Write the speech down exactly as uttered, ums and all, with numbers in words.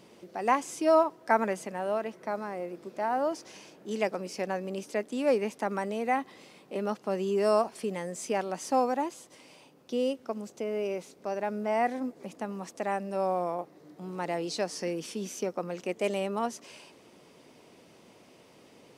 El Palacio, Cámara de Senadores, Cámara de Diputados y la Comisión Administrativa, y de esta manera hemos podido financiar las obras que, como ustedes podrán ver, están mostrando un maravilloso edificio como el que tenemos.